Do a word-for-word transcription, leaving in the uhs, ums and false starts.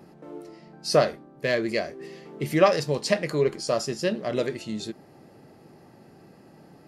So there we go. If you like this more technical look at Star Citizen, I'd love it if you use